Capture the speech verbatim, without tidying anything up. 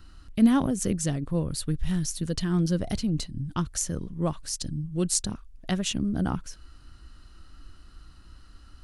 In our zigzag course we passed through the towns of Ettington, Oxhill, Roxton, Woodstock, Evesham, and Ox...